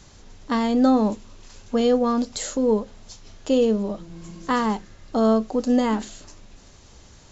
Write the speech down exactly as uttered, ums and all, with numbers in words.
I know we want to give I a good life.